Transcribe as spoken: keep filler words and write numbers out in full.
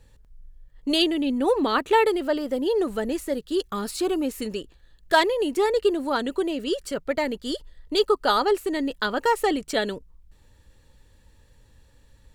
నేను నిన్ను మాట్లాడనివ్వలేదని నువ్వనేసరికి ఆశ్చర్యమేసింది, కానీ నిజానికి నువ్వు అనుకునేవి చెప్పటానికి నీకు కావలసినన్ని అవకాశాలిచ్చాను.